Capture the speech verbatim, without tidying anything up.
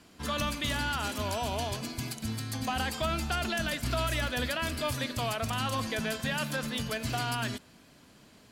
Colombiano, para contarle la historia del gran conflicto armado que desde hace cincuenta años